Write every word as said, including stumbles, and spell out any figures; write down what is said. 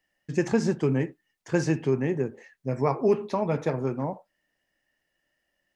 J'étais très étonné, très étonné d'avoir autant d'intervenants